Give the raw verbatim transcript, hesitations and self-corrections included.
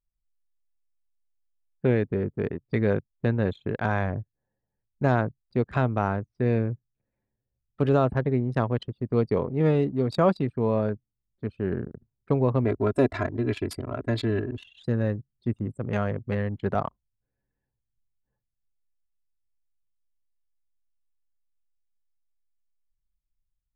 对对对，这个真的是，哎，那就看吧，这不知道它这个影响会持续多久。因为有消息说，就是中国和美国在谈这个事情了，但是现在具体怎么样也没人知道。